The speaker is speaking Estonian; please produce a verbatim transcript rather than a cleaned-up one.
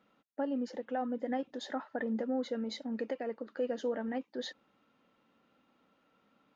Valimisreklaamide näitus Rahvarinde muuseumis ongi tegelikult kõige suurem näitus.